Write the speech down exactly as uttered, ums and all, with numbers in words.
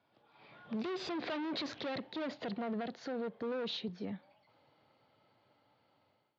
Весь симфонический оркестр на Дворцовой площади.